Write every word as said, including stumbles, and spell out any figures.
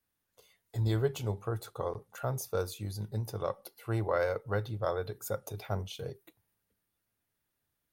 In the original protocol, transfers use an interlocked three-wire ready-valid-accepted handshake.